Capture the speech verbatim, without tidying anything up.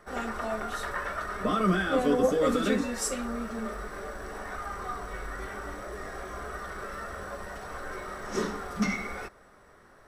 Nine players. Bottom half yeah, of the fourth inning. The same region.